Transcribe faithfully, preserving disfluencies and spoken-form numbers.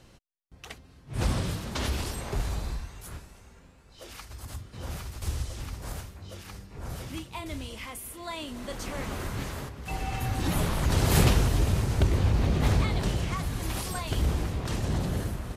The enemy has slain the turtle.